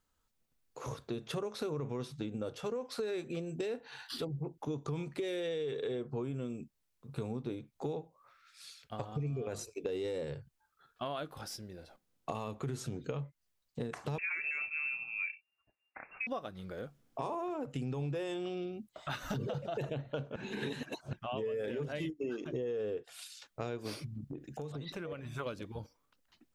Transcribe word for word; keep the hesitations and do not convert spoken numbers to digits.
그것도 초록색으로 볼 수도 있나? 초록색인데 좀 그 검게 보이는 경우도 있고, 아, 그런 것 아, 같습니다. 예. 아, 알 것 같습니다. 저. 아, 그렇습니까? 예, 답, 호박 아닌가요? 아, 딩동댕. 아, 예, 맞네요. 역시, 다행히 예. 아이고, 고생, 힌트를 많이 주셔가지고.